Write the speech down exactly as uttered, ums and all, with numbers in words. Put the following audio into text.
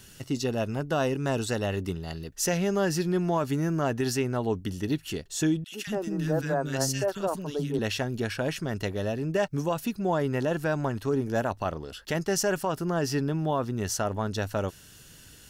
nəticələrinə dair məruzələri dinlənilib. Səhiyyə nazirinin müavini Nadir Zeynalov bildirib ki, Söyüdlü kəndində və müəssisə ətrafında yerləşən yaşayış məntəqələrində müvafiq müayinələr və monitorinqlər aparılır. Kənd Təsərrüfatı Nazirinin müavini Sarvan Cəfərov